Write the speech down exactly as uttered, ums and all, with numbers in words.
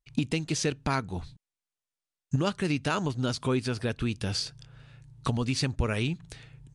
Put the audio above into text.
e tem que ser pago. Não acreditamos nas coisas gratuitas. Como dizem por aí,